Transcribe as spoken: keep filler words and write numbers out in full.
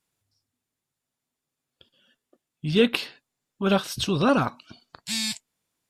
Yak, ur aɣ-tettuḍ ara.